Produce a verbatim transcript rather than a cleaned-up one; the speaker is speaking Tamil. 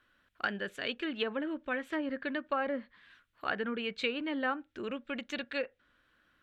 அந்த சைக்கிள் எவ்வளவு பழசா இருக்குன்னு பாரு. அதனுடைய செயின் எல்லாம் துரு பிடிச்சிருக்கு.